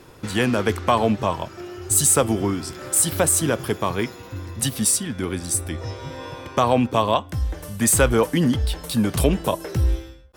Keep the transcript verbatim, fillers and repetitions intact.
viennent avec Parampara, si savoureuse, si facile à préparer, difficile de résister. Parampara, des saveurs uniques qui ne trompent pas.